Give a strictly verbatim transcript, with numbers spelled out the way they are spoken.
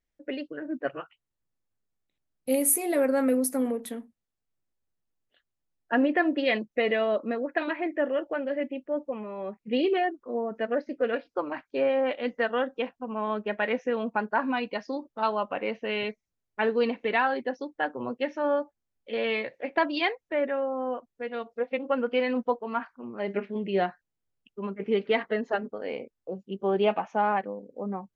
películas de terror. Eh, sí, la verdad me gustan mucho. A mí también, pero me gusta más el terror cuando es de tipo como thriller o terror psicológico, más que el terror que es como que aparece un fantasma y te asusta o aparece algo inesperado y te asusta, como que eso eh, está bien, pero, pero prefiero cuando tienen un poco más como de profundidad, como que te quedas pensando de o si podría pasar o, o no.